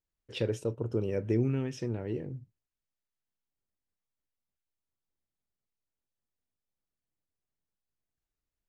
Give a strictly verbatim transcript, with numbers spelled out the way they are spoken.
echar esta oportunidad de una vez en la vida.